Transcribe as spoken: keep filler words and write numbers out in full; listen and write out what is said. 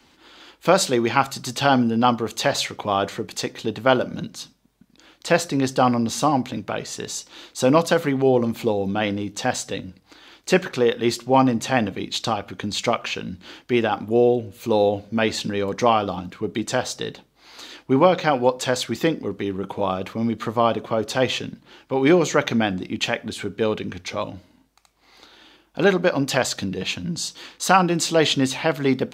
Firstly, we have to determine the number of tests required for a particular development. Testing is done on a sampling basis, so not every wall and floor may need testing. Typically at least one in ten of each type of construction, be that wall, floor, masonry or dry-lined, would be tested. We work out what tests we think would be required when we provide a quotation, but we always recommend that you check this with building control. A little bit on test conditions. Sound insulation is heavily dependent